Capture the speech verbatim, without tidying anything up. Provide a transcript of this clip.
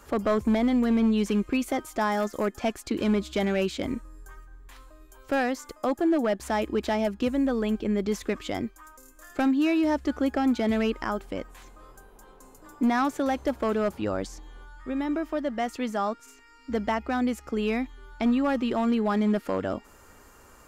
for both men and women using preset styles or text-to-image generation. First, open the website, which I have given the link in the description. From here, you have to click on Generate Outfits. Now select a photo of yours. Remember, for the best results, the background is clear and you are the only one in the photo.